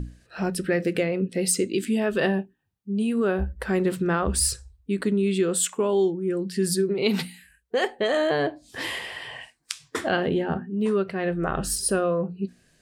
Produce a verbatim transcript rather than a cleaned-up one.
how to play the game. They said if you have a newer kind of mouse, you can use your scroll wheel to zoom in. uh, yeah, newer kind of mouse. So you